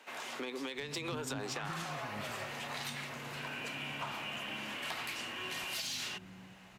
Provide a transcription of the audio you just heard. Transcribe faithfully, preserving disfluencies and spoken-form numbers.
每每个人经过都转一下。